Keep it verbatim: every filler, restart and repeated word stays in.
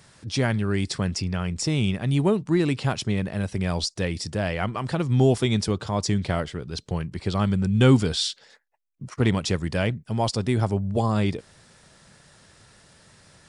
January twenty nineteen, and you won't really catch me in anything else day to day. I'm, I'm kind of morphing into a cartoon character at this point because I'm in the Novus pretty much every day. And whilst I do have a wide